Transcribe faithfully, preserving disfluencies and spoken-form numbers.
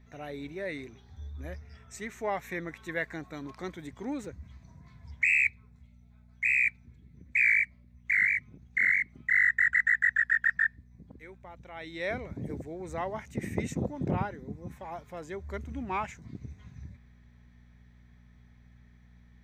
trairia ele, né? Se for a fêmea que estiver cantando o canto de cruza, eu, para atrair ela, eu vou usar o artifício contrário, eu vou fa fazer o canto do macho.